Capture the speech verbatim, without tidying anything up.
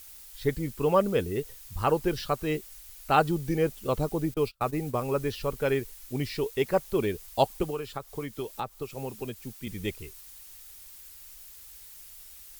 সেটির প্রমাণ মেলে ভারতের সাথে তাজউদ্দিনের তথাকথিত স্বাধীন বাংলাদেশ সরকারের উনিশশো একাত্তরের অক্টোবরে স্বাক্ষরিত আত্মসমর্পণের চুক্তিটি দেখে